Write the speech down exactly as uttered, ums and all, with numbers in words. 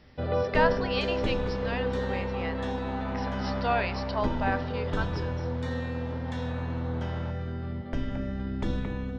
Scarcely anything was known of Louisiana, except stories told by a few hunters.